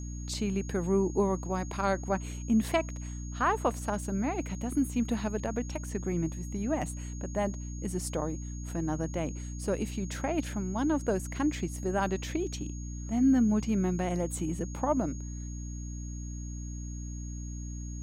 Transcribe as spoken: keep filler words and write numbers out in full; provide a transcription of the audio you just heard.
Chile, Peru, Uruguay, Paraguay. In fact, half of South America doesn't seem to have a double tax agreement with the U S, but that is a story for another day. So if you trade from one of those countries without a treaty, then the multi-member L L C is a problem.